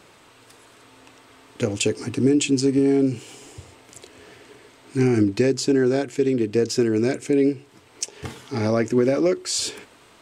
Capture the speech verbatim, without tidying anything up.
Double check my dimensions again. Now I'm dead center of that fitting to dead center in that fitting. I like the way that looks.